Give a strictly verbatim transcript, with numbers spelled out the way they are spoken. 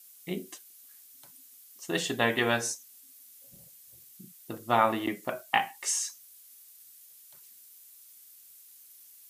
eight. So this should now give us the value for x.